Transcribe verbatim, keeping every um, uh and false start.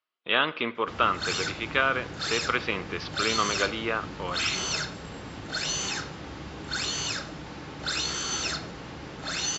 È anche importante verificare se è presente splenomegalia o ascite.